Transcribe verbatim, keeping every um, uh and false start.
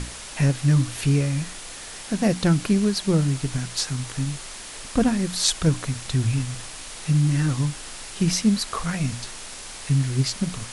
Have no fear. That donkey was worried about something, but I have spoken to him, and now he seems quiet and reasonable.